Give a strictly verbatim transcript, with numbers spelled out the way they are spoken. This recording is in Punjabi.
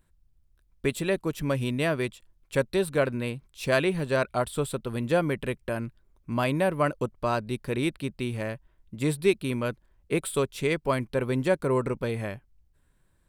ਪਿਛਲੇ ਕੁਝ ਮਹੀਨਿਆਂ ਵਿੱਚ ਛੱਤੀਸਗੜ੍ਹ ਨੇ ਛਿਆਲੀ ਹਜ਼ਾਰ ਅੱਠ ਸੌ ਸਤਵੰਜਾ ਮੀਟ੍ਰਿਕ ਟਨ ਮਾਈਨਰ ਵਣ ਉਤਪਾਦ ਦੀ ਖ਼ਰੀਦ ਕੀਤੀ ਹੈ, ਜਿਸ ਦੀ ਕੀਮਤ ਇੱਕ ਸੌ ਛੇ ਪੋਇੰਟ ਤਿਰਵੰਜਾ ਕਰੋੜ ਰੁਪਏ ਹੈ।